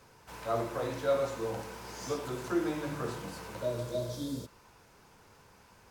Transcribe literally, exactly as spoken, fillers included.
God, we pray each of us will look to the true meaning of Christmas. That is about you.